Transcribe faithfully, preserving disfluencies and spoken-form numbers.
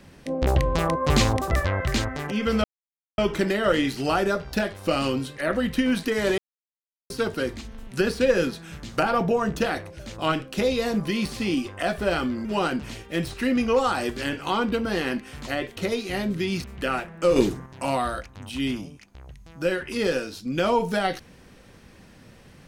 Even though Canaries light up tech phones every Tuesday at eight Pacific, this is Battleborn Tech on K N V C F M one and streaming live and on demand at K N V dot org. There is no vaccine.